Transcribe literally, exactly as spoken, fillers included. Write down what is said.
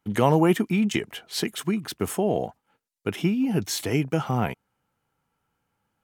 had gone away to Egypt six weeks before, but he had stayed behind.